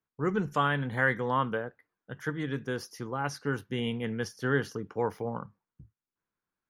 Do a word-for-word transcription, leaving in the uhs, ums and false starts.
Reuben Fine and Harry Golombek attributed this to Lasker's being in mysteriously poor form.